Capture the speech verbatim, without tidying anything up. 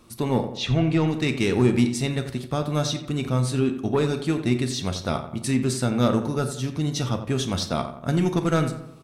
との資本業務提携及び戦略的パートナーシップに関する覚書を締結しました。三井物産がろくがつじゅうくにち発表しました。アニモカブランズ